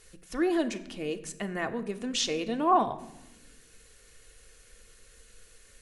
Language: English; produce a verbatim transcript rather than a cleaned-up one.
three hundred cakes, and that will give them shade and all.